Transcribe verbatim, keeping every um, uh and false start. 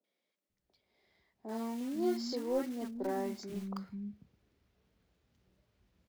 а у меня сегодня праздник